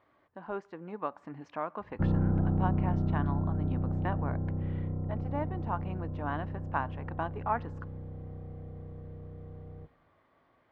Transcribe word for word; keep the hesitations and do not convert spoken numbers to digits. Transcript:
the host of New Books in Historical Fiction, a podcast channel on the New Books Network. And today I've been talking with Joanna Fitzpatrick about the Artist